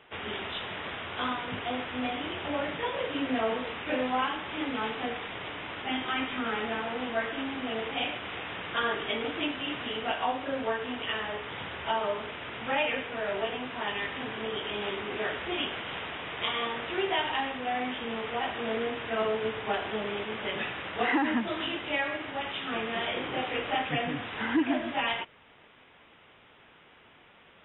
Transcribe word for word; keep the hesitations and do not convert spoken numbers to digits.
beach. Um, as many, or some of you know, for the last ten months I've spent my time not only working in Winnipeg, um, in the Saint B C, but also working as a writer for a wedding planner company in New York City. And through that I've learned, you know, what linens go with what linens, and what crystal you pair with what china, et cetera, et cetera. And because of that,